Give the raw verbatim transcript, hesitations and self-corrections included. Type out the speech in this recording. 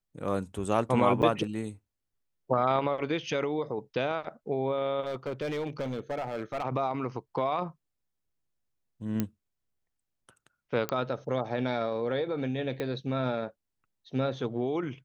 اه، انتوا زعلتوا فما مع بعض رضيتش ليه؟ فما رضيتش اروح وبتاع. وتاني يوم كان الفرح الفرح بقى عامله في القاعه، امم. في قاعه افراح هنا قريبه مننا كده، اسمها اسمها سجول.